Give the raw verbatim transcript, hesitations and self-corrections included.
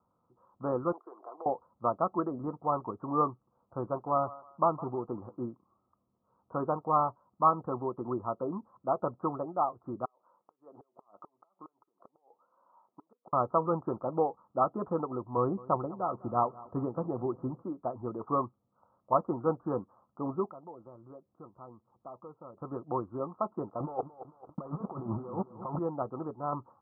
Về luân chuyển cán bộ và các quy định liên quan của Trung ương, thời gian qua, Ban Thường vụ tỉnh ủy Thời gian qua, Ban Thường vụ tỉnh ủy Hà Tĩnh đã tập trung lãnh đạo chỉ đạo thực hiện hiệu quả công tác luân chuyển cán bộ. Kết quả trong luân chuyển cán bộ đã tiếp thêm động lực mới trong lãnh đạo chỉ đạo thực hiện các nhiệm vụ chính trị tại nhiều địa phương. Quá trình luân chuyển cũng giúp cán bộ rèn luyện, trưởng thành, tạo cơ sở cho việc bồi dưỡng, phát triển cán bộ. Bài viết của Đình Hiếu, phóng viên Đài Tiếng nói Việt Nam